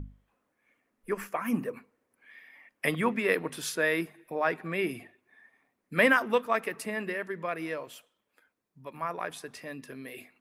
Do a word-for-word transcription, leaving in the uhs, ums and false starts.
You'll find him. And you'll be able to say, like me, may not look like a ten to everybody else, but my life's a ten to me.